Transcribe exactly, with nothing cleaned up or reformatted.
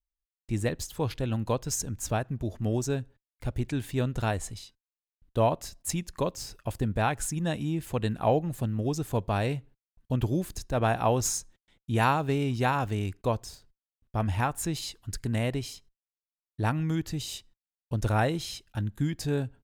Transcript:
Die Selbstvorstellung Gottes im zweiten Buch Mose, Kapitel vierunddreißig. Dort zieht Gott auf dem Berg Sinai vor den Augen von Mose vorbei und ruft dabei aus: Jahwe, Jahwe, Gott, barmherzig und gnädig, langmütig und reich an Güte